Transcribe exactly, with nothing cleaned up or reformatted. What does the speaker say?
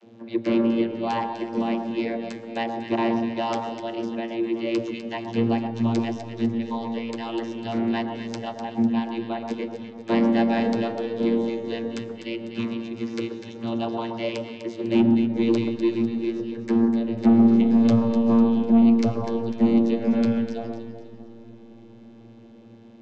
You baby in black and white here. Massive guys and gals and money spent every day. Treat that kid like a toy, messing with him all day. Now listen up, madness stuff haven't found you by kids. Minds that rise up with years you've lived. It ain't easy to deceive, just know that one day this will make me really, really busy. Gonna take over, make all the page and